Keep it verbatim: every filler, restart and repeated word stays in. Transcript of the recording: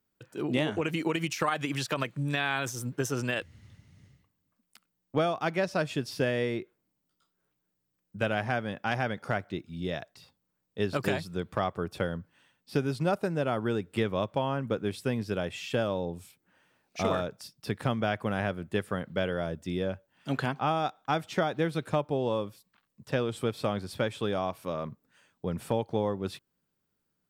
Yeah. What have you What have you tried that you've just gone like, nah, this isn't this isn't it? Well, I guess I should say that I haven't I haven't cracked it yet. Is okay. is the proper term. So there's nothing that I really give up on, but there's things that I shelve sure. uh, t- to come back when I have a different, better idea. Okay. Uh, I've tried. There's a couple of Taylor Swift songs, especially off um, when Folklore was